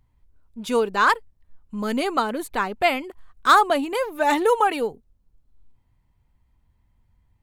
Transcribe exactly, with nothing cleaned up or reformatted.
જોરદાર! મને મારું સ્ટાઇપેન્ડ આ મહિને વહેલું મળ્યું!